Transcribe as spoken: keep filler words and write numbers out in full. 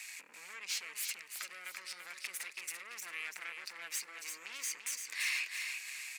Море счастья. Когда я работала в оркестре Эдди Ройзера, я проработала всего один месяц.